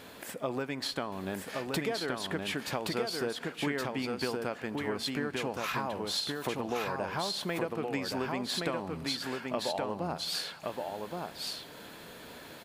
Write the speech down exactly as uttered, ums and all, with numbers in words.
a living stone. And a living together, stone. Scripture and tells together, us that Scripture we are being built up into a spiritual house for the Lord, a house made up of these living stones of all of us. Of all of us.